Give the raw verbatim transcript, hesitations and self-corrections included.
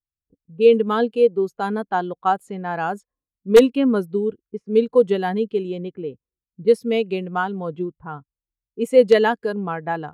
گینڈمال کے دوستانہ تعلقات سے ناراض مل کے مزدور اس مل کو جلانے کے لیے نکلے جس میں گینڈمال موجود تھا، اسے جلا کر مار ڈالا۔